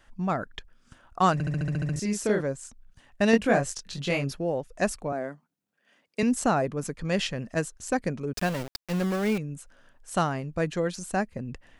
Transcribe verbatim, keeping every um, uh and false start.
marked on sea service, and addressed to James Wolfe, Esquire. Inside was a commission as second lieutenant in the Marines, signed by George the Second